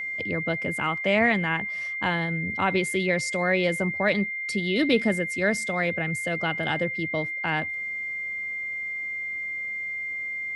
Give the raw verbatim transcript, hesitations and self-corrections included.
that your book is out there, and that um, obviously your story is important to you because it's your story, but I'm so glad that other people uh,